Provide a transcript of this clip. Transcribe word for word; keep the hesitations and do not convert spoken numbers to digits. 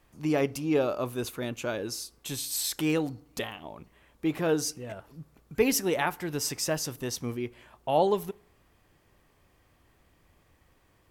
the idea of this franchise just scaled down because yeah. basically after the success of this movie, all of the